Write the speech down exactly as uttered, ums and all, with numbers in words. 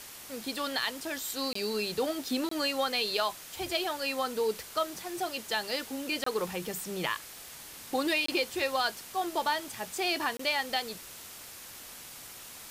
기존 안철수, 유의동, 김웅 의원에 이어 최재형 의원도 특검 찬성 입장을 공개적으로 밝혔습니다. 본회의 개최와 특검 법안 자체에 반대한다는 입장